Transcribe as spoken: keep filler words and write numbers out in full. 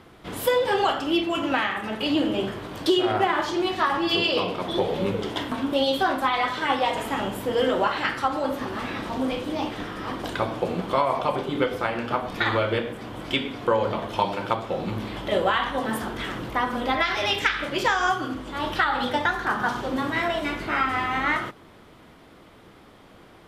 ซึ่งทั้งหมดที่พี่พูดมามันก็อยู่ในกิฟต์แล้วใช่ไหมคะพี่ถูกต้องครับผมอย่างนี้สนใจแล้วค่ะอยากจะสั่งซื้อหรือว่าหาข้อมูลสามารถหาข้อมูลได้ที่ไหนคะครับผมก็เข้าไปที่เว็บไซต์นะครับ ดับเบิลยู ดับเบิลยู ดับเบิลยู ดอท กิฟต์โปร ดอท คอม นะครับผมหรือว่าโทรมาสอบถามตามเบอร์ด้านล่างได้เลยค่ะคุณผู้ชมใช่ค่ะวันนี้ก็ต้องขอขอบคุณมากๆเลยนะคะ